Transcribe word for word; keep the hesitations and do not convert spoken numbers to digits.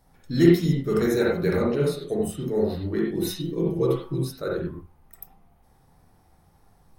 L'équipe réserve des Rangers ont souvent joué aussi au Broadwood Stadium.